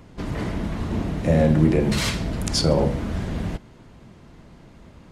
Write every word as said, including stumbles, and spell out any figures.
And we didn't. So